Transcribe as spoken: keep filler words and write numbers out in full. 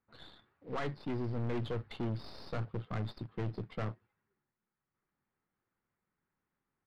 White uses a major piece sacrifice to create a trap.